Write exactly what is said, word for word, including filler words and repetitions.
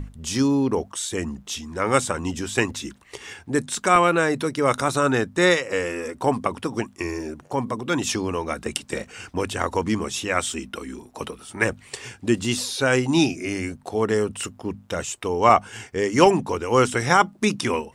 じゅうろくセンチ、長さにじゅっセンチで、使わないときは重ねて、えー、コンパクト、えー、コンパクトに収納ができて持ち運びもしやすいということですね。で、実際に、えー、これを作った人は、えー、よんこでおよそひゃっぴきを